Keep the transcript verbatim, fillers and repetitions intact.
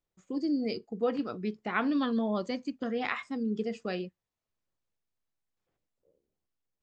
المفروض ان الكبار يبقى بيتعاملوا مع المواضيع دي بطريقة احسن من كده شوية.